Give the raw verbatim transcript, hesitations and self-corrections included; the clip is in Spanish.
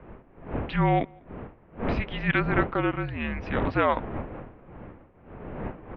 Yo sí quisiera hacer acá la residencia, o sea,